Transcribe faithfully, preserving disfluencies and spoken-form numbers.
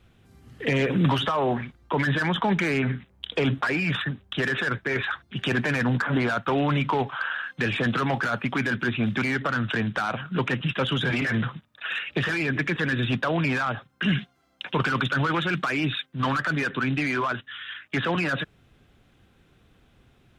Eh, Gustavo, comencemos con que el país quiere certeza y quiere tener un candidato único del Centro Democrático y del presidente Uribe para enfrentar lo que aquí está sucediendo. Es evidente que se necesita unidad, porque lo que está en juego es el país, no una candidatura individual. Y esa unidad se